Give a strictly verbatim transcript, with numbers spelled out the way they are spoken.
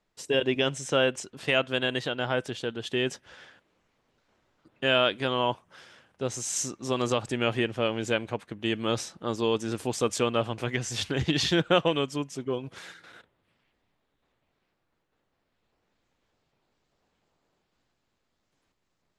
der die ganze Zeit fährt, wenn er nicht an der Haltestelle steht. Ja, genau. Das ist so eine Sache, die mir auf jeden Fall irgendwie sehr im Kopf geblieben ist. Also diese Frustration davon vergesse ich nicht, auch nur zuzugucken.